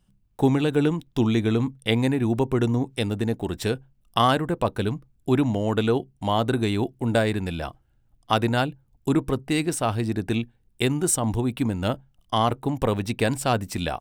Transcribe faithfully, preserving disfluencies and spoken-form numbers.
കുമിളകളും തുള്ളികളും എങ്ങനെ രൂപപ്പെടുന്നു എന്നതിനെക്കുറിച്ച് ആരുടെ പക്കലും ഒരു മോഡലോ മാതൃകയോ ഉണ്ടായിരുന്നില്ല, അതിനാൽ ഒരു പ്രത്യേക സാഹചര്യത്തിൽ എന്ത് സംഭവിക്കുമെന്ന് ആർക്കും പ്രവചിക്കാൻ സാധിച്ചില്ല.